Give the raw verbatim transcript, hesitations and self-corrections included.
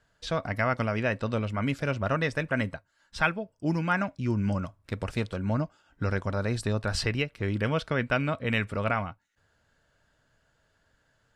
Eso acaba con la vida de todos los mamíferos varones del planeta, salvo un humano y un mono, que por cierto el mono lo recordaréis de otra serie que iremos comentando en el programa.